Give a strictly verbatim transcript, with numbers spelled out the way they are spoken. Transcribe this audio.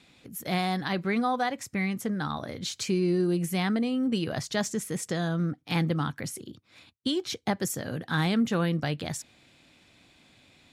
And I bring all that experience and knowledge to examining the U S justice system and democracy. Each episode, I am joined by guests